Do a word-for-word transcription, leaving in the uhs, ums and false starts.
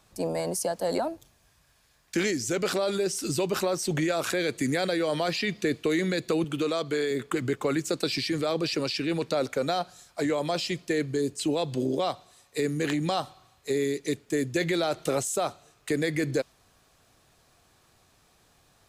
עם נשיאת העליון? תראי, זה בכלל, זו בכלל סוגיה אחרת. עניין היועמ"שית טועים טעות גדולה בקואליציית ה-שישים וארבע שמשאירים אותה על כנה. היועמ"שית בצורה ברורה מרימה את דגל ההתרסה כנגד